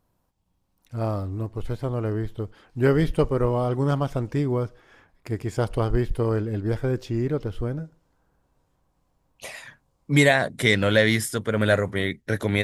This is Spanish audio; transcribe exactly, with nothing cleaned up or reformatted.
Ah, no, pues esa no la he visto. Yo he visto, pero algunas más antiguas, que quizás tú has visto, el, el viaje de Chihiro, ¿te suena? Mira que no la he visto, pero me la rope- recomiendo